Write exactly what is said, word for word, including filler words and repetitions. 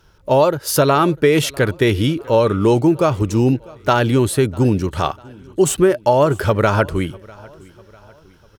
اور سلام پیش کرتے ہی اور لوگوں کا ہجوم تالیوں سے گونج اٹھا، اس میں اور گھبراہٹ ہوئی۔